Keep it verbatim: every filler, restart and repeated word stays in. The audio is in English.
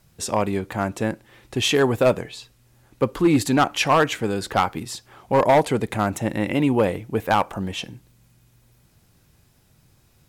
this audio content to share with others. But please do not charge for those copies or alter the content in any way without permission.